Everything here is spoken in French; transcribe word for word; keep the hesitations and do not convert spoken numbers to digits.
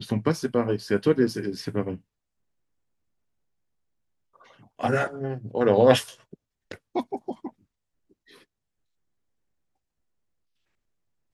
Ils sont pas séparés. C'est à toi de les sé- séparer. Ah là, oh là là.